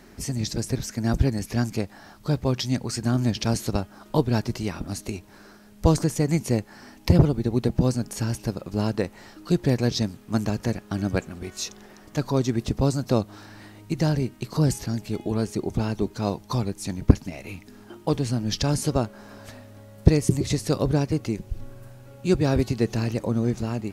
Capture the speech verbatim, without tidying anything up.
predsjedništva Srpske napredne stranke koja počinje u sedamnaest časova obratiti javnosti. Posle sednice trebalo bi da bude poznat sastav vlade koji predlaže mandatar Ana Brnabić. Također biće poznato i da li i koje stranke ulaze u vladu kao koalicioni partneri. Od osamnaest časova predsjednik će se obratiti i objaviti detalje o novoj vladi